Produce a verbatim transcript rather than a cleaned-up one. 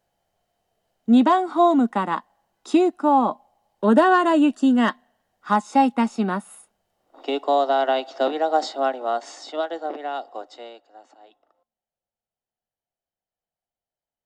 にばんホームから急行小田原行きが発車いたします。急行小田原行き扉が閉まります。閉まる扉ご注意ください。